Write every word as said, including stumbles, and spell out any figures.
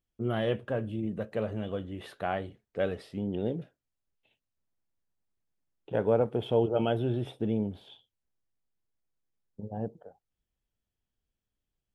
Na época de, daquelas negócio de Sky, Telecine, lembra? Que agora o pessoal usa mais os streams. Na época.